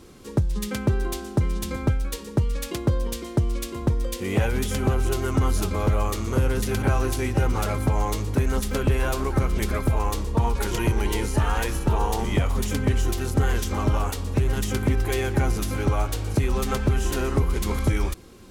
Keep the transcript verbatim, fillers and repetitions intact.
Я відчував, вже нема заборон. Ми розігралися, йде марафон. Ти на столі, а в руках мікрофон. Покажи мені сайз-бом. Я хочу більше, ти знаєш, мала. Ти наче квітка, яка зацвіла. Тіло напише рухи двох тіл.